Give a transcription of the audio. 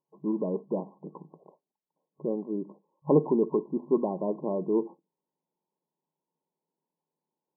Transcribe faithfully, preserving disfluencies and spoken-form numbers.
روی براش دست بکن. کنریک حالا کوله پشتیش رو بغل کرد و